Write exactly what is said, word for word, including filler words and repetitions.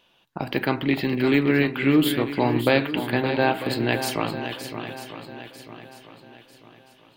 After completing delivery, crews were flown back to Canada for the next run.